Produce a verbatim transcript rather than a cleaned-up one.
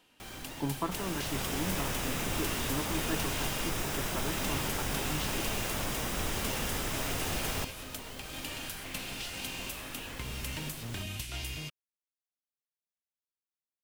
Comparto l'existiment de les principis si no compleix els requisits que estableix el Departament d'Instrucció.